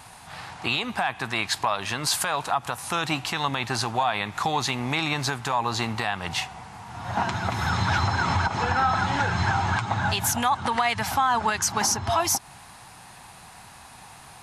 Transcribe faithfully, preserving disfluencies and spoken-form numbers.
The impact of the explosions felt up to thirty kilometres away and causing millions of dollars in damage. It's not the way the fireworks were supposed to.